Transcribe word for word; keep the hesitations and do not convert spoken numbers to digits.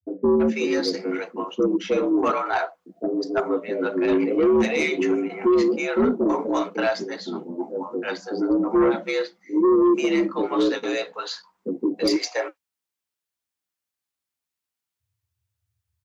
Afilias en reconstrucción coronal. Estamos viendo acá el riñón derecho, el riñón izquierdo, con contrastes, ¿no? Con contrastes de las tomografías. Miren cómo se ve, pues, el sistema